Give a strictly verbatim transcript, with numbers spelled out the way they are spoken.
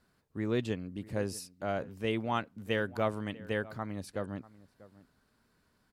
religion because uh, they want their government, their communist government,